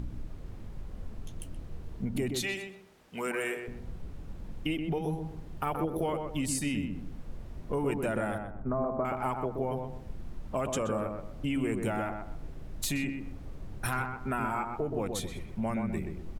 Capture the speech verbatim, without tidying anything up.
Nkechi nwere ikpo akwụkwọ isii o wetara n'ọba akwụkwọ ọ chọrọ iweghachi ha na ụbọchị Mọnde.